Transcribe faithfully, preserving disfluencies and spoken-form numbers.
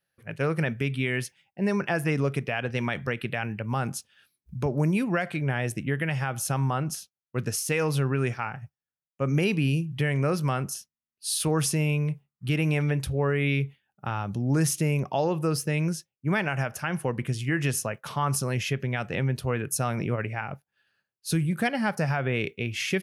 They're looking at big years. And then as they look at data, they might break it down into months. But when you recognize that you're going to have some months where the sales are really high, but maybe during those months, sourcing, getting inventory, uh, listing, all of those things, you might not have time for because you're just like constantly shipping out the inventory that's selling that you already have. So you kind of have to have a, a shift